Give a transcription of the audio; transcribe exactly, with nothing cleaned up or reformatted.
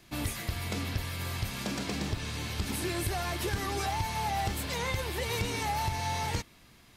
Feels like you're